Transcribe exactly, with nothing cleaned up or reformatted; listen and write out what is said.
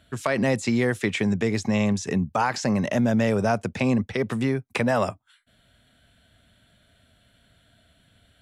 Fight nights a year featuring the biggest names in boxing and M M A without the pain and pay-per-view. Canelo.